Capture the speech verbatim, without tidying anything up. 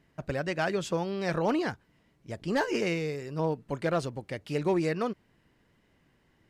Las peleas de gallos son erróneas. Y aquí nadie, no, ¿por qué razón? Porque aquí el gobierno